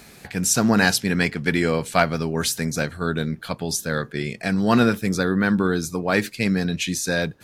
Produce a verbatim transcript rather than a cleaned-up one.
And someone asked me to make a video of five of the worst things I've heard in couples therapy. And one of the things I remember is the wife came in and she said,